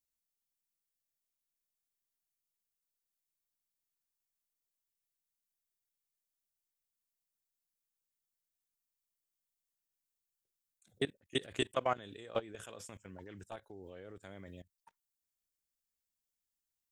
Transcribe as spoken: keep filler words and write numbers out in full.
أكيد أكيد أكيد طبعًا ال إيه آي دخل أصلًا في المجال بتاعكم وغيّره تمامًا يعني.